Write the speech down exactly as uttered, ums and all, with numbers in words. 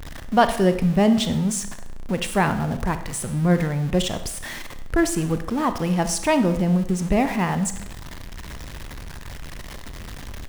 But for the conventions, which frown on the practice of murdering bishops, Percy would gladly have strangled him with his bare hands.